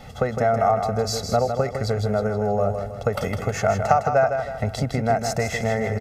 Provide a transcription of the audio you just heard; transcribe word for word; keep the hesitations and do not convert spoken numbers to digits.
plate down onto this metal plate, because there's another little uh, plate that you push on top of that, and keeping that stationary